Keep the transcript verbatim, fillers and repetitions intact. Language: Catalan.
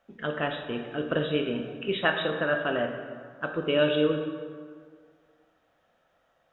El càstig, el presidi, qui sap si el cadafalet. Apoteosi ult